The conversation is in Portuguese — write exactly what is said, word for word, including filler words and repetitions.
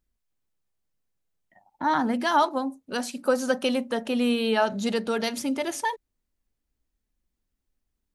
Ah, legal, bom. Eu acho que coisas daquele, daquele ah, diretor deve ser interessante.